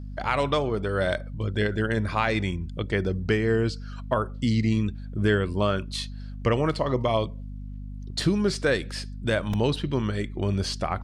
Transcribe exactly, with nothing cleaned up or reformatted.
I don't know where they're at, but they're they're in hiding. Okay, the bears are eating their lunch. But I want to talk about two mistakes that most people make when the stock